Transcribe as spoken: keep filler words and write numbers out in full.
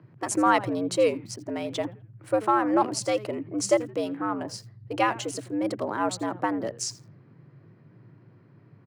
"That's my opinion too," said the Major, "for if I am not mistaken, instead of being harmless, the Gauchos are formidable out-and-out bandits."